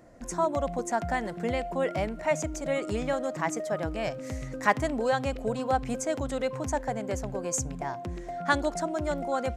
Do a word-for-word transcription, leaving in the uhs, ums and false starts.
처음으로 포착한 블랙홀 엠 팔십칠을 일 년 후 다시 촬영해 같은 모양의 고리와 빛의 구조를 포착하는 데 성공했습니다. 한국천문연구원의